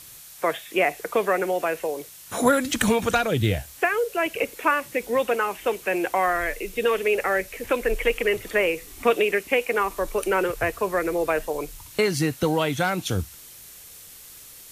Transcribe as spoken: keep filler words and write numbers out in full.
But yes, a cover on a mobile phone. Where did you come up with that idea? Sounds like it's plastic rubbing off something, or do you know what I mean, or something clicking into place, putting either taking off or putting on a, a cover on a mobile phone. Is it the right answer?